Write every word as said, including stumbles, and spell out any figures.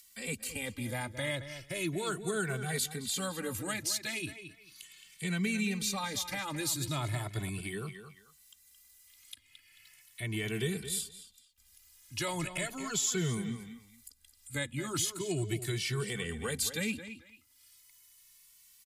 It can't be that bad. Hey, we're, we're in a nice conservative red state. In a medium-sized town, this is not happening here. And yet it is. Don't ever assume that your school, because you're in a red state,